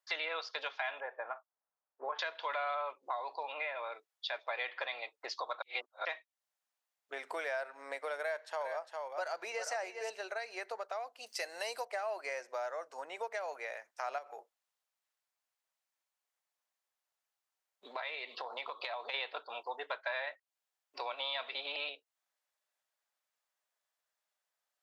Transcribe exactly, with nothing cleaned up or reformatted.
इसलिए उसके जो फैन रहते हैं ना, वो शायद थोड़ा भावुक होंगे और शायद परेड करेंगे, किसको पता है। बिल्कुल यार, मेरे को लग रहा है अच्छा होगा अच्छा होगा पर अभी जैसे आईपीएल चल रहा है, ये तो बताओ कि चेन्नई को क्या हो गया इस बार और धोनी को क्या हो गया है, थाला को। भाई धोनी को क्या हो गया ये तो तुमको भी पता है। धोनी अभी